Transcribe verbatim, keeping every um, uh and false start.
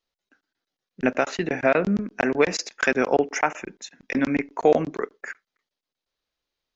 La partie de Hulme, à l'ouest près de Old Trafford, est nommée Cornbrook.